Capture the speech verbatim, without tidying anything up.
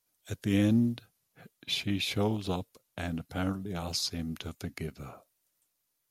At the end, she shows up and apparently asks him to forgive her.